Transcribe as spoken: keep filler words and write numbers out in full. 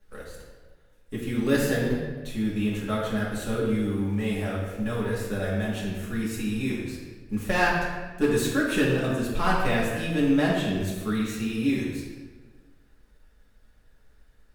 If you listened to the introduction episode, you may have noticed that I mentioned free C E Us. In fact, the description of this podcast even mentions free C E Us.